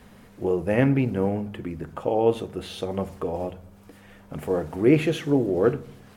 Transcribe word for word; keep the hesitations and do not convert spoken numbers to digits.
will then be known to be the cause of the Son of God, and for a gracious reward